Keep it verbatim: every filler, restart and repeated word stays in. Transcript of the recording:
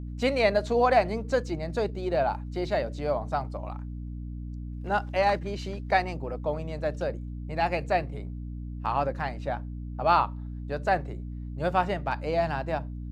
今年的出货量已经这几年最低的啦，接下来有机会往上走啦。那 A I P C 概念股的供应链在这里，你大家可以暂停，好好的看一下，好不好？就暂停，你会发现把 A I 拿掉，